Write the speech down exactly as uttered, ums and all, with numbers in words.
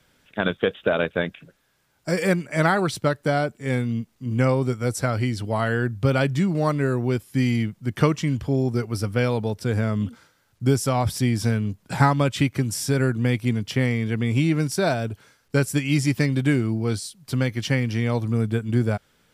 kind of fits that, I think. And and I respect that and know that that's how he's wired. But I do wonder with the, the coaching pool that was available to him this offseason, how much he considered making a change. I mean, he even said that's the easy thing to do was to make a change, and he ultimately didn't do that.